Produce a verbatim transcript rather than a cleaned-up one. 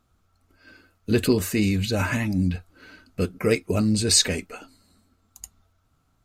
Little thieves are hanged, but great ones escape.